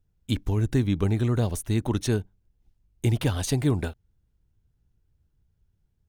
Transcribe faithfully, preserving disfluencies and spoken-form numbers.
ഇപ്പോഴത്തെ വിപണികളുടെ അവസ്ഥയെക്കുറിച്ച് എനിക്ക് ആശങ്കയുണ്ട്.